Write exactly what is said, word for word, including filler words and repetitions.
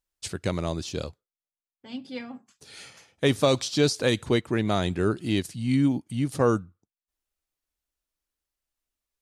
for coming on the show. Thank you. Hey, folks, just a quick reminder. If you, you've heard